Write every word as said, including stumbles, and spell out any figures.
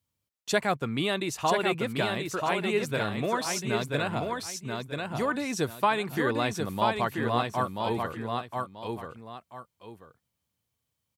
Check out the MeUndies holiday gift guide for ideas that are more snug than a hug. Your days of fighting for your life in the mall parking lot are over.